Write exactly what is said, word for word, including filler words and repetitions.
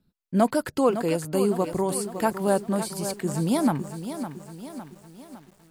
Но как только Но я как задаю вопрос, как вы относитесь к изменам,